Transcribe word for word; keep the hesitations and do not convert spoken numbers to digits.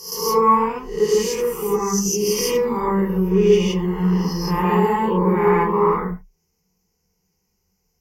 Sora is the form eastern part of the region known as Zagad or Agar.